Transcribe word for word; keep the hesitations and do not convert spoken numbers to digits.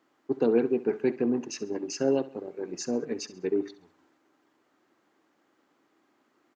Ruta verde perfectamente señalizada para realizar el senderismo.